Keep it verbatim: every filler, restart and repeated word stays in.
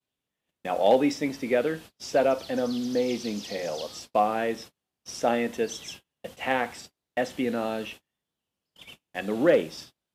Now, all these things together set up an amazing tale of spies, scientists, attacks, espionage, and the race